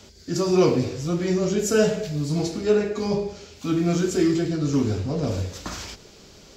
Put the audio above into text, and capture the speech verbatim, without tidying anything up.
I co zrobi? Zrobi nożyce, zmostuje lekko, zrobi nożyce i ucieknie do żółwia. No dawaj.